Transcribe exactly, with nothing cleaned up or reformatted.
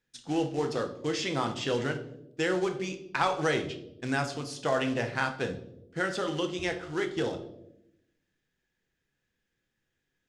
school boards are pushing on children, there would be outrage, and that's what's starting to happen. Parents are looking at curriculum.